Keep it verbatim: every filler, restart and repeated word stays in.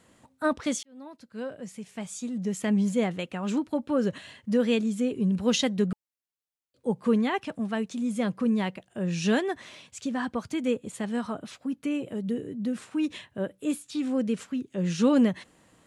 impressionnante que c'est facile de s'amuser avec. Alors je vous propose de réaliser une brochette de au cognac. On va utiliser un cognac jeune, ce qui va apporter des saveurs fruitées de, de fruits estivaux, des fruits jaunes.